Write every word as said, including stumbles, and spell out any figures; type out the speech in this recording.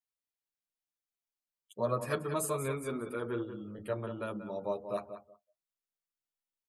ولا تحب مثلا ننزل نتقابل نكمل لعب مع بعض تحت؟